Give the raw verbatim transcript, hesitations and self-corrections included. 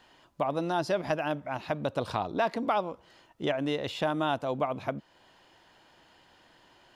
بعض الناس يبحث عن حبة الخال، لكن بعض يعني الشامات أو بعض حب